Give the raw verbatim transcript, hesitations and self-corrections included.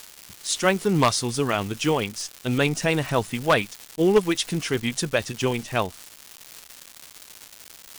strengthen muscles around the joints, and maintain a healthy weight, all of which contribute to better joint health.